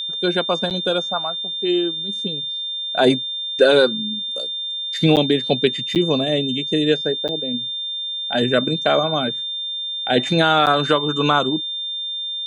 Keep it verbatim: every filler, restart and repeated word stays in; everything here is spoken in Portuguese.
porque eu já passei a me interessar mais, porque, enfim, aí uh, tinha um ambiente competitivo, né? E ninguém queria sair perdendo. Aí eu já brincava mais. Aí tinha os jogos do Naruto,